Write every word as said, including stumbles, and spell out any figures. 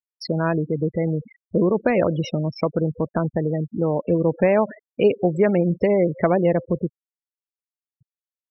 nazionali che dei temi europei. Oggi c'è uno sciopero importante a livello europeo e ovviamente il Cavaliere ha potuto